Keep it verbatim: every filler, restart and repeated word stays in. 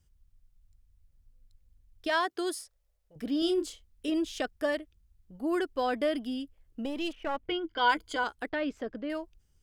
क्या तुस ग्रीन्ज इन शक्कर, गुड़ पौडर गी मेरी शापिंग कार्ट चा हटाई सकदे ओ